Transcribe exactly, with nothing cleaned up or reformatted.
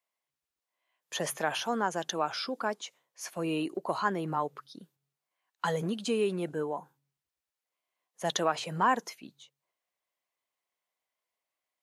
Przestraszona zaczęła szukać swojej ukochanej małpki, ale nigdzie jej nie było. Zaczęła się martwić,